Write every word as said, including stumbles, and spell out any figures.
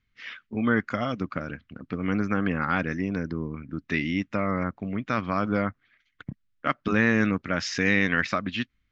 O mercado, cara, pelo menos na minha área ali, né, do, do T I, tá com muita vaga para pleno, para sênior, sabe? De